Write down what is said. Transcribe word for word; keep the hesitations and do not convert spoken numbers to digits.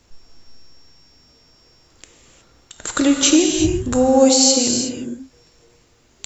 включи восемь